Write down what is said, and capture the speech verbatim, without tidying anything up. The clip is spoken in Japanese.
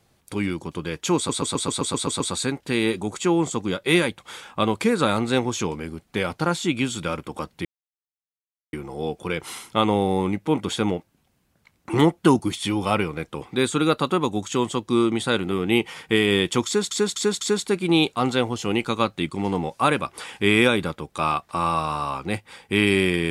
ということで、調査、選定、極超音速や エーアイ と、あの経済安全保障をめぐって新しい技術であるとかっていうのを、これあの日本としても持っておく必要があるよねと。で、それが例えば極超音速ミサイルのように、えー、直接直接的に安全保障にかかっていくものもあれば、エーアイ だとか、あーね、えー